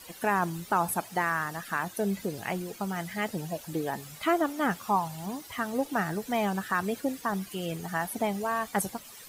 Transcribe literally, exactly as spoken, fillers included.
กรัมต่อสัปดาห์นะคะจนถึงอายุประมาณ ห้าถึงหก เดือนถ้าน้ำหนักของทั้งลูกหมาลูกแมวนะคะไม่ขึ้นตามเกณฑ์นะคะแสดงว่าอาจจะต้อง